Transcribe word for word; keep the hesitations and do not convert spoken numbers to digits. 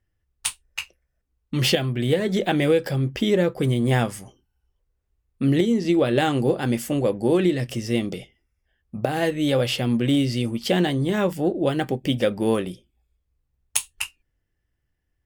Mshambuliaji ameweka mpira kwenye nyavu. Mlinzi wa lango amefungwa goli la kizembe. Baadhi ya washambulizi huchana nyavu wanapopiga goli.